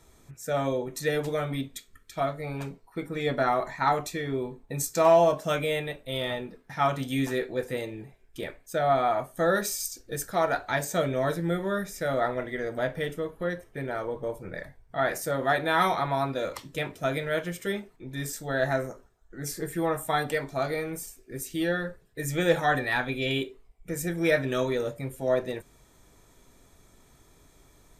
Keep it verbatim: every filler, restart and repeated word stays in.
So today we're going to be t talking quickly about how to install a plugin and how to use it within GIMP. So uh, first, it's called an I S O noise remover. So I'm going to go to the web page real quick, then uh, we'll go from there. Alright, so right now I'm on the GIMP plugin registry. This is where it has, this, if you want to find GIMP plugins, it's here. It's really hard to navigate. Specifically, you have to know what you're looking for. Then